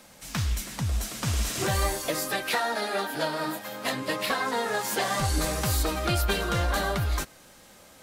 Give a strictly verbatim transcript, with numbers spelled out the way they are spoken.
Red is the color of love and the color of sadness, so please beware of